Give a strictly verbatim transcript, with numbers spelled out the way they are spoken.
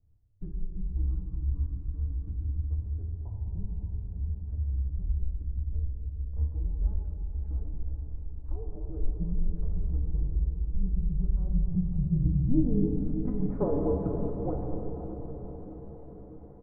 You need to try once and once.